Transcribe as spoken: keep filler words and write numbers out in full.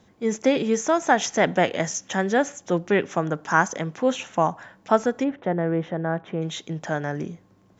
Instead, he saw such setbacks as chances to break from the past and pushed for positive generational change internally